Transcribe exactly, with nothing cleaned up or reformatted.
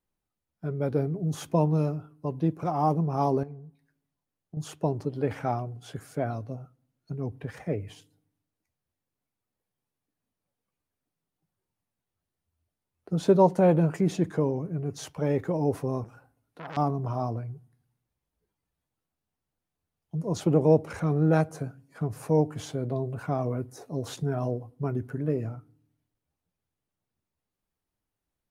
En met een ontspannen, wat diepere ademhaling ontspant het lichaam zich verder en ook de geest. Er zit altijd een risico in het spreken over de ademhaling. Want als we erop gaan letten, gaan focussen, dan gaan we het al snel manipuleren.